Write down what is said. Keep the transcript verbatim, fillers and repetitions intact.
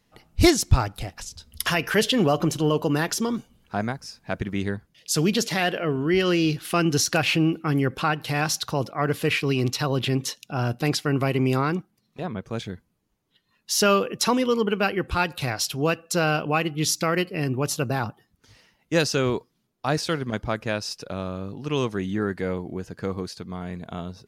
his podcast. Hi, Christian. Welcome to the Local Maximum. Hi, Max. Happy to be here. So we just had a really fun discussion on your podcast called Artificially Intelligent. Uh, thanks for inviting me on. Yeah, my pleasure. So tell me a little bit about your podcast. What, uh, why did you start it and what's it about? Yeah, so I started my podcast uh, a little over a year ago with a co-host of mine, uh,